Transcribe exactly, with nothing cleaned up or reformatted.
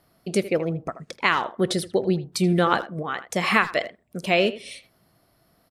to feeling burnt out, which is what we do not want to happen. Okay.